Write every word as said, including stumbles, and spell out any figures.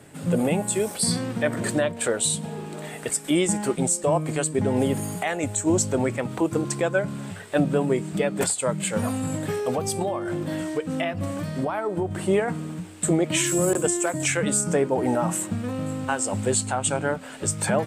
The main tubes have connectors. It's easy to install because we don't need any tools, then we can put them together and then we get the structure. And what's more, we add wire rope here to make sure the structure is stable enough. The size of this cow shelter is twelve